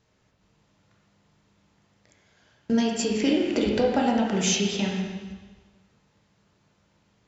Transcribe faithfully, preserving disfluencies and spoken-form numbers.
найти фильм три тополя на плющихе